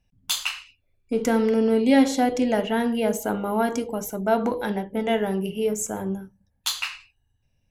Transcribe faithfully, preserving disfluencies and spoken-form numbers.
Nitamnunulia shati la rangi ya samawati kwa sababu anapenda rangi hiyo sana.